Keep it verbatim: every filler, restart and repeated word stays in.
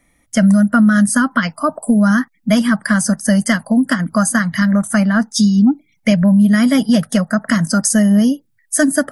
จำนวนประมาณยี่สิบปลายครอบครัวได้รับค่าชดเชยจากโครงการก่อสร้างทางรถไฟลาวจีนแต่บ่มีรายละเอียดเกี่ยวกับการชดเชยซึ่งเฉพ